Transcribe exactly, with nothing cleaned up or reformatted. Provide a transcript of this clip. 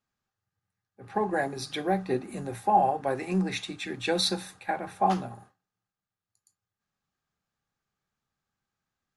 The program is directed in the fall by the English teacher Joseph Catafalno.